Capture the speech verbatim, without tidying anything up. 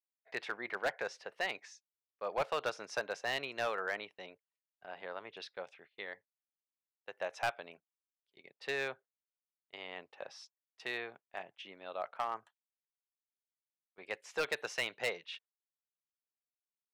to redirect us to thanks, but Webflow doesn't send us any note or anything. Uh, here, let me just go through here that that's happening. Keegan two and test two at gmail dot com. We get still get the same page.